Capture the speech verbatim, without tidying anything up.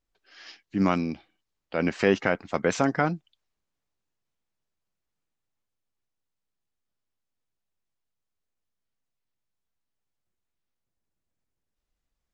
wie man deine Fähigkeiten verbessern kann?